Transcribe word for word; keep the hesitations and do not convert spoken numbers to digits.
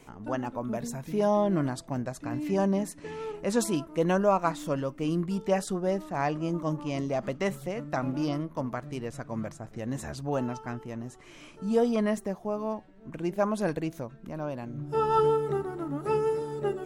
buena conversación, unas cuantas canciones. Eso sí, que no lo haga solo, que invite a su vez a alguien con quien le apetece también compartir esa conversación, esas buenas canciones. Y hoy en este juego rizamos el rizo, ya lo verán.